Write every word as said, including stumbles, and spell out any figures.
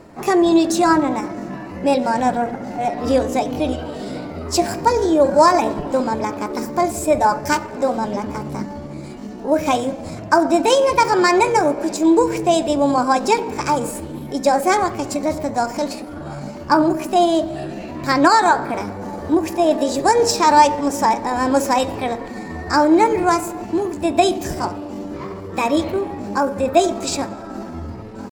کمیونټیانو نه میلمانه یو ځای کړي چې خپل یووالی دو مملکت خپل صداقت دو مملکت وښیو او د دې نه دغه مننه وکړو چې موږ ته یې د یوه مهاجر په حیث اجازه راکړه چې دلته داخل شو او موږ ته یې پناه راکړه، موږ ته یې د ژوند شرایط مساعد کړل او نن ورځ موږ د دې څخه درېږو او د دې په شان